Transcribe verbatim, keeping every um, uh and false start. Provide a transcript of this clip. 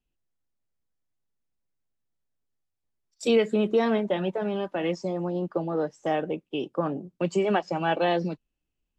Sí, definitivamente. A mí también me parece muy incómodo estar de que con muchísimas chamarras,